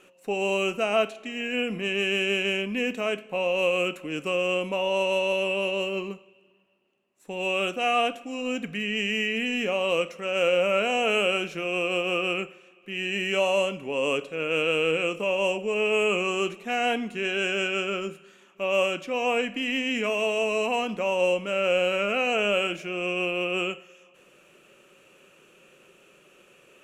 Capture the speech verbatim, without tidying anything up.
For that dear minute I'd part with them all. For that would be a treasure beyond whate'er the world can give, a joy beyond all measure.